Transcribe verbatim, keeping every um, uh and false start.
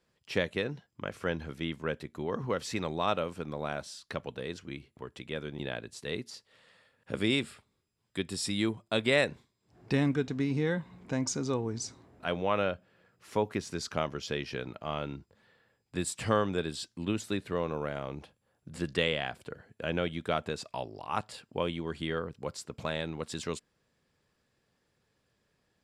check in. My friend Haviv Rettigur, who I've seen a lot of in the last couple days. We were together in the United States. Haviv, good to see you again. Dan, good to be here. Thanks as always. I want to focus this conversation on this term that is loosely thrown around, the day after. I know you got this a lot while you were here. What's the plan? What's Israel's?